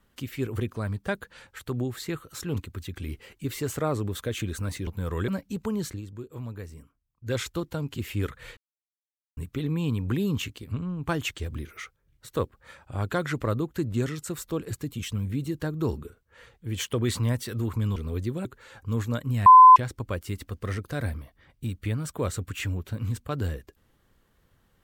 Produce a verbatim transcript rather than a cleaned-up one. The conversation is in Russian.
кефир в рекламе так, чтобы у всех слюнки потекли, и все сразу бы вскочили с носильной роллина и понеслись бы в магазин. Да что там кефир? И пельмени, блинчики, м-м, пальчики оближешь. Стоп, а как же продукты держатся в столь эстетичном виде так долго? Ведь чтобы снять двухминутный диван, нужно не час попотеть под прожекторами, и пена с кваса почему-то не спадает.